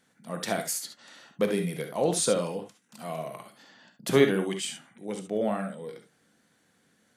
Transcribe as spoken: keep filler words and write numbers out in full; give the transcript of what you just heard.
or text, but they need it. Also, uh, Twitter, which was born